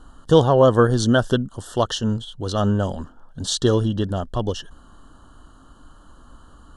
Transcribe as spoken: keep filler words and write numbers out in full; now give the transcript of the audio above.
Still, however, his method of fluxions was unknown, and still he did not publish it.